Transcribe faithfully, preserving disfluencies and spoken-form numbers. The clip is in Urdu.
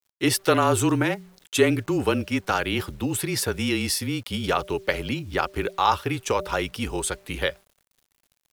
اس تناظر میں چینگٹو ون کی تاریخ دوسری صدی عیسوی کی یا تو پہلی یا پھر آخری چوتھائی کی ہو سکتی ہے۔